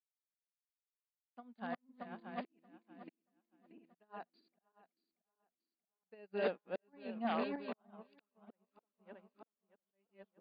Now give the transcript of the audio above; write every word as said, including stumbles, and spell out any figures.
sometimes, sometimes that there's a freeing up.